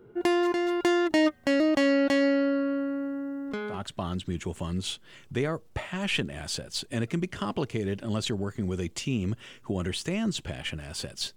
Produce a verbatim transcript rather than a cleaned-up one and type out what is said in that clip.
Stocks, bonds, mutual funds, they are passion assets, and it can be complicated unless you're working with a team who understands passion assets.